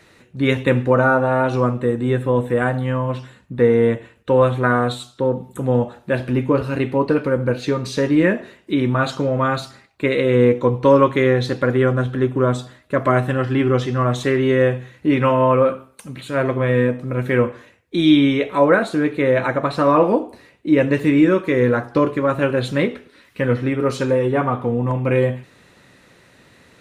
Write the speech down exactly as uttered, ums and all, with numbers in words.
diez temporadas durante diez o doce años de todas las to, como de las películas de Harry Potter, pero en versión serie y más como más que eh, con todo lo que se perdieron de las películas que aparecen en los libros y no la serie y no lo, ¿sabes lo que me, me refiero? Y ahora se ve que ha pasado algo y han decidido que el actor que va a hacer de Snape, que en los libros se le llama como un hombre